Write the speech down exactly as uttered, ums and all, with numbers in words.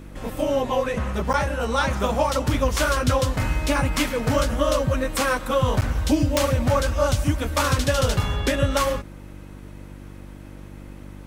Perform on it, the brighter the light, the harder we gon' shine on them. Gotta give it one hundred when the time comes. Who want it more than us? You can find none. Been alone.